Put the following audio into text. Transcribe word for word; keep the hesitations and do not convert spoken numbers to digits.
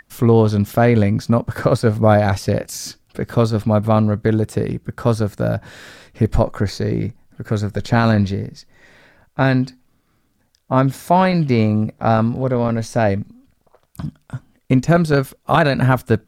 flaws and failings, not because of my assets, because of my vulnerability, because of the hypocrisy, because of the challenges. And I'm finding, um, what do I want to say? In terms of, I don't have the